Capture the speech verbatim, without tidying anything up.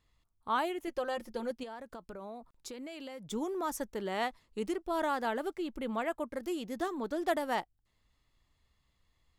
ஆயிரத்து தொள்ளாயிரத்து தொண்ணூத்தி ஆறுக்கு அப்புறம் சென்னைல ஜூன் மாசத்துல எதிர்பாராத அளவுக்கு இப்படி மழை கொட்டுறது இதுதான் முதல் தடவ.